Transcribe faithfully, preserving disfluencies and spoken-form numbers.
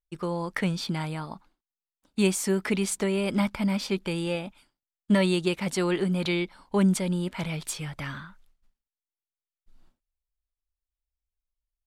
고 근신하여 예수 그리스도에 나타나실 때에 너희에게 가져올 은혜를 온전히 바랄지어다.